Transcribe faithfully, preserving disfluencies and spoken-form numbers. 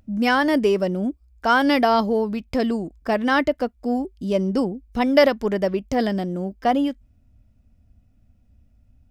ಜ್ಞಾನದೇವನು ಕಾನಡಾಹೋ ವಿಠ್ಠಲೂ ಕರ್ನಾಟಕಕ್ಕೂ ಎಂದು ಪಂಢರಪುರದ ವಿಠ್ಠಲನನ್ನು ಕರೆಯುತ್ತಾನೆ.